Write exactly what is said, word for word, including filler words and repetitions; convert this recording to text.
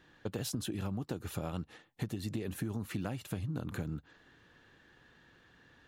stattdessen zu ihrer Mutter gefahren, hätte sie die Entführung vielleicht verhindern können.